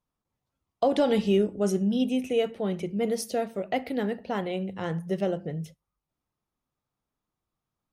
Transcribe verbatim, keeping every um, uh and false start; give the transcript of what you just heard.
O'Donoghue was immediately appointed Minister for Economic Planning and Development.